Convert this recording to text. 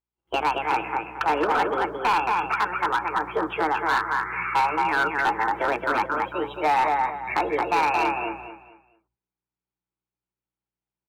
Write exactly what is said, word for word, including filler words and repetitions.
现在呃，如果你在他们的网上订车的话，很有可能就会出来，因为是一个可以在